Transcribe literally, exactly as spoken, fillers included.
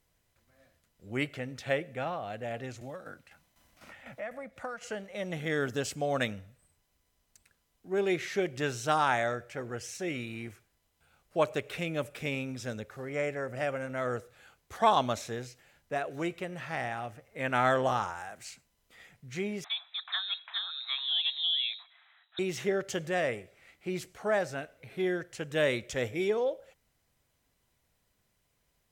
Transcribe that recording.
We can take God at His word. Every person in here this morning really should desire to receive what the King of Kings and the Creator of heaven and earth promises that we can have in our lives. Jesus, He's here today. He's present here today to heal,